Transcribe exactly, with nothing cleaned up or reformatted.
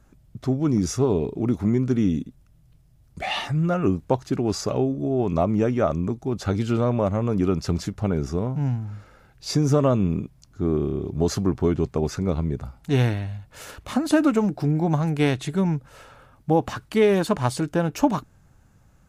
두 분이서 우리 국민들이 맨날 윽박지르고 싸우고 남 이야기 안 듣고 자기 주장만 하는 이런 정치판에서 음. 신선한 그 모습을 보여줬다고 생각합니다. 예. 판세도 좀 궁금한 게 지금 뭐 밖에서 봤을 때는 초박